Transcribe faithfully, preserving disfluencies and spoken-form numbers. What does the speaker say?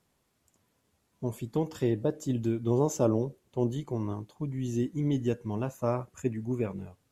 On fit entrer Bathilde dans un salon, tandis qu'on introduisait immédiatement Lafare près du gouverneur.